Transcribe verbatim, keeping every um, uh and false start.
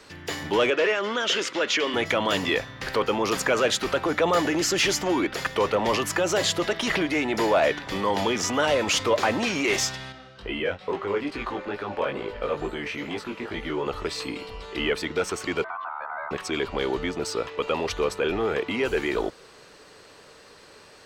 Благодаря нашей сплоченной команде. Кто-то может сказать, что такой команды не существует. Кто-то может сказать, что таких людей не бывает. Но мы знаем, что они есть. Я руководитель крупной компании, работающей в нескольких регионах России. И я всегда сосредоточен на целях моего бизнеса, потому что остальное я доверил